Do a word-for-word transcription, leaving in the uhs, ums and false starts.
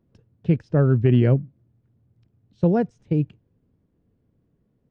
Kickstarter video. So let's take